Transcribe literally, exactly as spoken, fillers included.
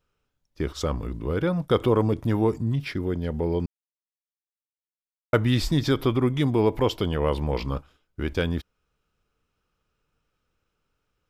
Тех самых дворян, которым от него ничего не было. Объяснить это другим было просто невозможно, ведь они